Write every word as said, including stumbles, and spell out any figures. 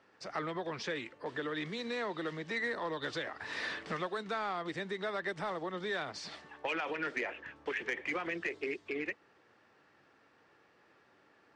al nuevo Consell, o que lo elimine, o que lo mitigue, o lo que sea. Nos lo cuenta Vicente Inglada. ¿Qué tal? Buenos días. Hola, buenos días. Pues efectivamente, eh, eh,